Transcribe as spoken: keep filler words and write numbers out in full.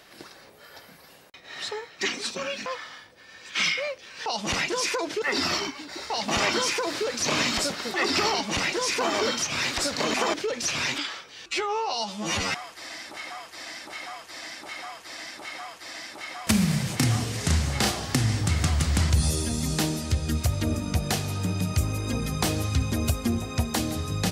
Sorry. Sorry. All right. Let's go, please. All right. Let's go, please. All right. Let's go, please. Let's go, please. Go.